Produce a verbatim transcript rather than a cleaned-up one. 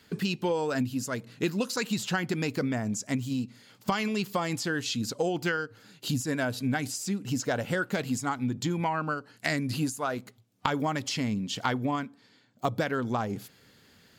people, and he's like, it looks like he's trying to make amends, and he finally finds her. She's older. He's in a nice suit. He's got a haircut. He's not in the Doom armor. And he's like, I want to change. I want a better life.